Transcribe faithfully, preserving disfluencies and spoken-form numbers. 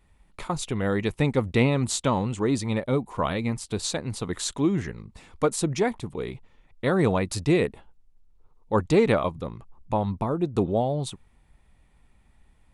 Customary to think of damned stones raising an outcry against a sentence of exclusion, but subjectively, aerolites did, or data of them bombarded the walls